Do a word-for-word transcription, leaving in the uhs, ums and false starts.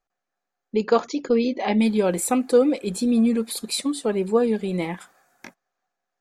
Les corticoïdes améliorent les symptômes et diminuent l'obstruction sur les voies urinaires.